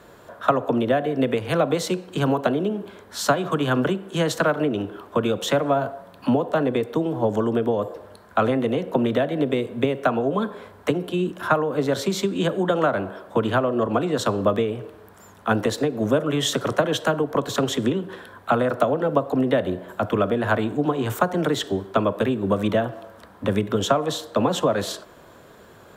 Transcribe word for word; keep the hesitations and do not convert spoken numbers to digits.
Halo comunidade, nebe hela basic iha mota nining, sai hodi hamrik iha estrar nining, hodi observa mota nebe tung ho volume bot. Além de comunidade nebe be tama uma, tenki halo exercício iha udang laran, hodi halo normalização babe. Antes ne governo e secretário Estado Proteção Civil alerta ona ba comunidade, atu label hari uma iha fatin risco, tambah perigo ba vida. David Gonçalves, Tomás Suarez.